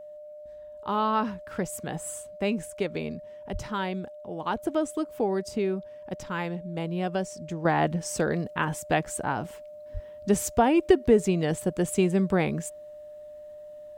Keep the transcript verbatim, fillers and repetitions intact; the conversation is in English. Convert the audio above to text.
Ah, Christmas, Thanksgiving, a time lots of us look forward to, a time many of us dread certain aspects of. Despite the busyness that the season brings,